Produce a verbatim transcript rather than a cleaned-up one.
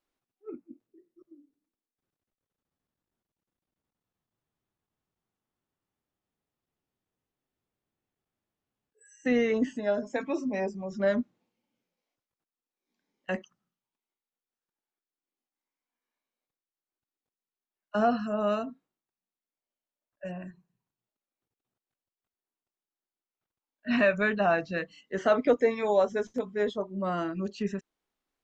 Sim, sim, é sempre os mesmos, né? Aqui- Aham, é, é verdade. É. E sabe que eu tenho, às vezes eu vejo alguma notícia